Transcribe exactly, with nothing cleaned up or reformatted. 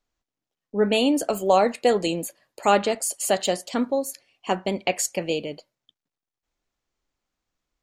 Remains of large buildings, projects such as temples, have been excavated.